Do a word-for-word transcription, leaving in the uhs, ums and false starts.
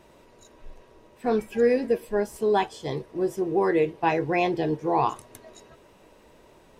From through the first selection was awarded by random draw.